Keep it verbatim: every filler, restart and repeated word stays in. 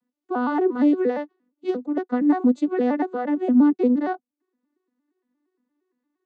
பாரு மயில, என் கூட கண்ணாமூச்சி விளையாட வரவே மாட்டேங்கிறா.